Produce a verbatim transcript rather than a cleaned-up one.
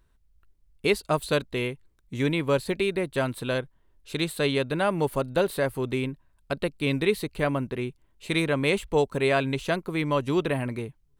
ਇਸ ਅਵਸਰ ਤੇ ਯੂਨੀਵਰਸਿਟੀ ਦੇ ਚਾਂਸਲਰ ਸ਼੍ਰੀ ਸੈਯਦਨਾ ਮੁਫੱਦਲ ਸੈਫੂਦੀਨ ਅਤੇ ਕੇਂਦਰੀ ਸਿੱਖਿਆ ਮੰਤਰੀ ਸ਼੍ਰੀ ਰਮੇਸ਼ ਪੋਖਰਿਯਾਲ ਨਿਸ਼ੰਕ ਵੀ ਮੌਜੂਦ ਰਹਿਣਗੇ।